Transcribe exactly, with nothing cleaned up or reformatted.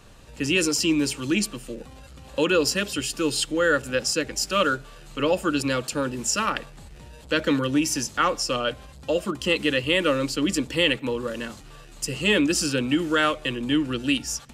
because he hasn't seen this release before. Odell's hips are still square after that second stutter, but Alford is now turned inside. Beckham releases outside. Alford can't get a hand on him, so he's in panic mode right now. To him, this is a new route and a new release.